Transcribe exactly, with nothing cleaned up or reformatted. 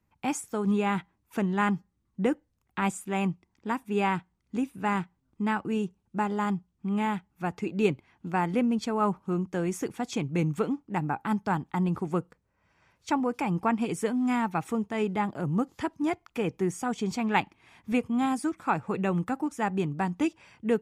Estonia, Phần Lan, Đức, Iceland, Latvia, Litva, Na Uy, Ba Lan, Nga và Thụy Điển và Liên minh châu Âu hướng tới sự phát triển bền vững, đảm bảo an toàn an ninh khu vực. Trong bối cảnh quan hệ giữa Nga và phương Tây đang ở mức thấp nhất kể từ sau chiến tranh lạnh, việc Nga rút khỏi Hội đồng các quốc gia biển Baltic được